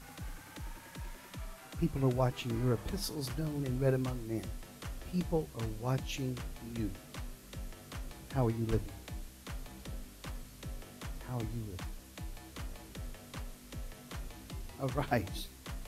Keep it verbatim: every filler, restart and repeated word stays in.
People are watching. Your epistles known and read among men. People are watching you. How are you living? How are you living? Arise.